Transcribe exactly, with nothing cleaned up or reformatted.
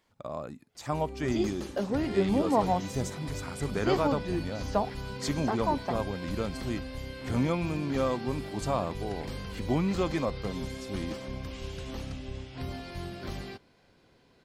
어, 창업주의 rue de Montmorency. 이 세, 삼 세, 사 세로 내려가다 보면 지금 우리가 목표하고 있는 이런 소위 경영 능력은 고사하고 기본적인 어떤 소위